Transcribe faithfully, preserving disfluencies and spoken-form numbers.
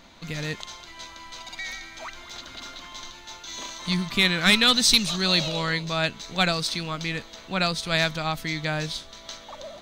Get it. You who cannon. I know this seems really boring, but what else do you want me to... What else do I have to offer you guys?